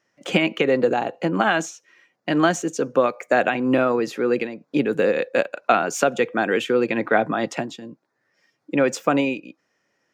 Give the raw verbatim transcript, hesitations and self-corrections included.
can't get into that unless unless it's a book that I know is really going to, you know, the uh, uh, subject matter is really going to grab my attention. You know, it's funny.